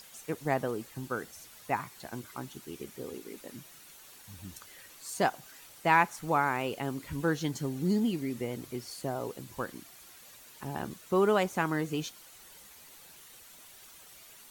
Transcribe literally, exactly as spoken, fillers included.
it readily converts back to unconjugated bilirubin. Mm-hmm. So that's why um, conversion to lumirubin is so important. Um, photoisomerization